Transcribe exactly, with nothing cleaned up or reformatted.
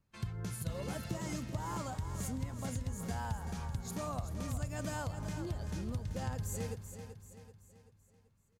Золотая упала с неба звезда. Что, не загадала? Нет, ну как всегда.